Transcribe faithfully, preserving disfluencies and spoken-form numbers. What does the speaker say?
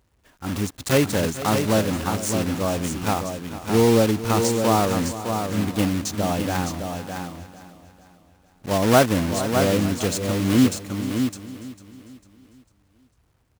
And his potatoes, as Levin had seen driving past, were already past flowering and beginning to die down, while Levin's were only just coming into